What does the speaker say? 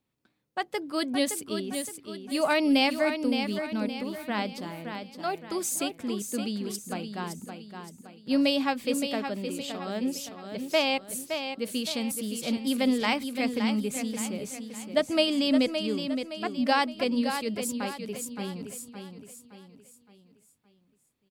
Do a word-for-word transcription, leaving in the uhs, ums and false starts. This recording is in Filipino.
But the good news, the good is, news is, you are never you are too never weak nor too fragile, fragile, nor too sickly nor too to be used by God. By God. You may have physical have conditions, physical defects, defects, deficiencies, and even life-threatening diseases, diseases that may limit that may you, limit but God can use you despite these things.